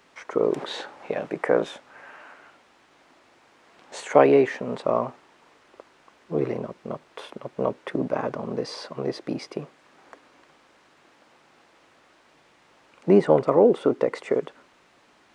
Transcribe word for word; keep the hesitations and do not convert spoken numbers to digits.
strokes here, because striations are really not not not not too bad on this on this beastie. These horns are also textured.